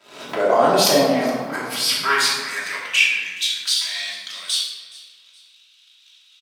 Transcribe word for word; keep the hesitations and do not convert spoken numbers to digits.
But I understand you have recently had the opportunity to expand those